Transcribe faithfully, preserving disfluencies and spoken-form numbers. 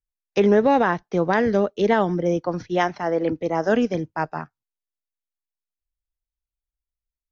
El nuevo abad Teobaldo era hombre de confianza del emperador y del papa.